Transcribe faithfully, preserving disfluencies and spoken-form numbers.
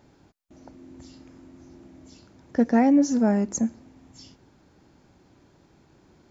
какая называется